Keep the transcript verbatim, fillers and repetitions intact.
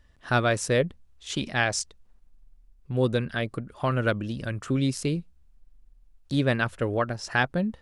"Have I said," she asked, "more than I could honorably and truly say, even after what has happened?"